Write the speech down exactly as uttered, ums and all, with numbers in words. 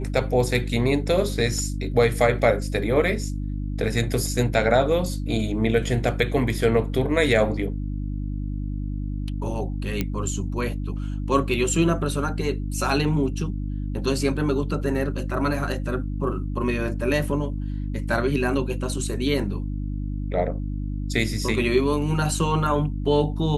Tapose quinientos es Wi-Fi para exteriores, trescientos sesenta grados y mil ochenta p con visión nocturna y audio. Ok, por supuesto, porque yo soy una persona que sale mucho, entonces siempre me gusta tener, estar manejando, estar por, por medio del teléfono, estar vigilando qué está sucediendo, Claro. Sí, sí, porque sí. yo vivo en una zona un poco